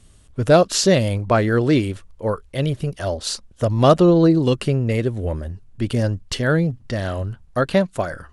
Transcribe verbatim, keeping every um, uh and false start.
Without saying, by your leave, or anything else, the motherly-looking native woman began tearing down our campfire.